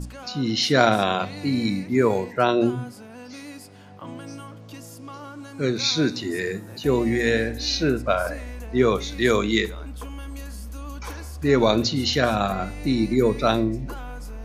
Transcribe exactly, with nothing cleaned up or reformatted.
记下第六章二十四节，旧约四百六十六页，列王记下第六章。